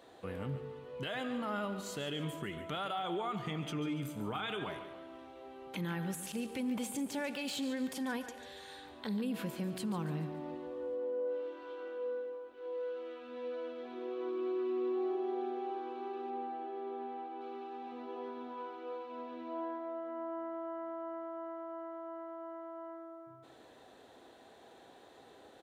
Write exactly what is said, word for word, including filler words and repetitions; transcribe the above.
Yeah? Then I'll set him free, but I want him to leave right away. And I will sleep in this interrogation room tonight and leave with him tomorrow.